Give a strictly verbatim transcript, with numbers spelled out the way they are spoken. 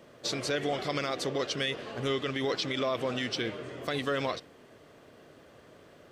And to everyone coming out to watch me and who are going to be watching me live on YouTube. Thank you very much.